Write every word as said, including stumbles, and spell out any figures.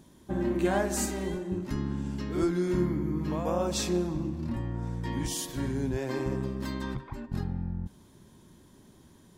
Gelsin ölüm başım üstüne.